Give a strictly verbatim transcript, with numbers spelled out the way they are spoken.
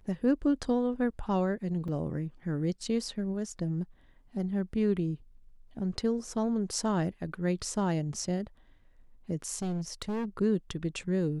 The hoopoe told of her power and glory, her riches, her wisdom, and her beauty, until Solomon sighed a great sigh and said, "It seems too good to be true."